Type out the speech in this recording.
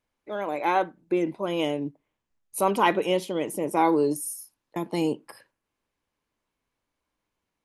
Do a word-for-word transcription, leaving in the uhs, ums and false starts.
Or like I've been playing some type of instrument since I was, I think,